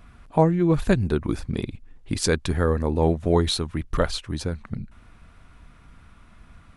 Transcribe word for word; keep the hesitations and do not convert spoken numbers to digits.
"Are you offended with me?" he said to her in a low voice of repressed resentment.